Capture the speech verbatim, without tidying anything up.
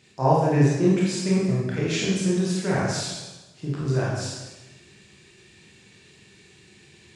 All that is interesting in patience in distress, he possessed.